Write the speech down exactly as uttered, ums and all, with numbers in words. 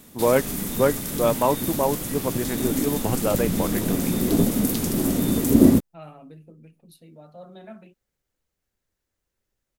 Word word mouth to mouth जो publicity होती है वो बहुत ज़्यादा इंपॉर्टेंट होती है। हाँ बिल्कुल बिल्कुल सही बात। और मैं ना